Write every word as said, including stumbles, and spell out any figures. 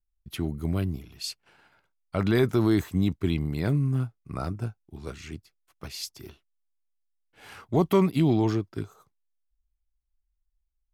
эти угомонились. А для этого их непременно надо уложить в постель. Вот он и уложит их.